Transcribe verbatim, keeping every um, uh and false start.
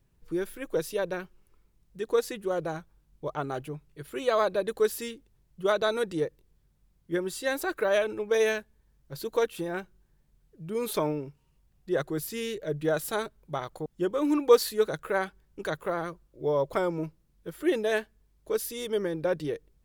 Pue firi kwasiada de kosi dwoada wɔ anadwo. Efiri yawada de kosi dwoada no deɛ, wiemhyɛn sakraeɛ no bɛyɛ asukɔtwea dunson de akosi aduasa baako. Yɛbɛhunu bosuo kakra nkakra wɔ kwan mu. Efiri nnɛ kosi memenda deɛ,